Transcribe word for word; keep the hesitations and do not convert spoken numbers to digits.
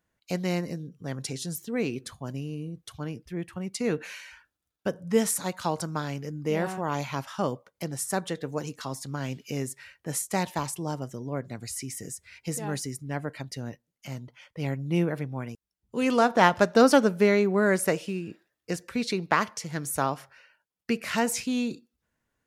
And then in Lamentations three, twenty, twenty through twenty-two, but this I call to mind, and therefore yeah. I have hope. And the subject of what he calls to mind is the steadfast love of the Lord never ceases. His yeah. mercies never come to it, and they are new every morning. We love that. But those are the very words that he is preaching back to himself, because he